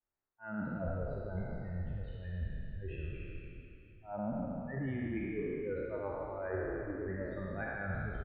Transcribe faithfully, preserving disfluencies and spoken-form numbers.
and adverse events in chest pain patients. Um, maybe we could uh, start off by you giving us some background to this